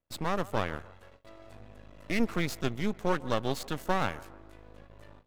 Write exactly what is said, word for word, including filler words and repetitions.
Modifier. Increase the viewport levels to five.